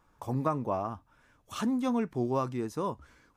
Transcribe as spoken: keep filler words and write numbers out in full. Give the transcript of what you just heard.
건강과 환경을 보호하기 위해서